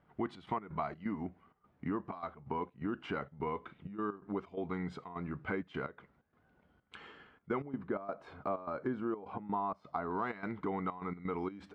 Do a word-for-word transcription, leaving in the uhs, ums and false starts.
which is funded by you, your pocketbook, your checkbook, your withholdings on your paycheck. Then we've got uh, Israel, Hamas, Iran going on in the Middle East.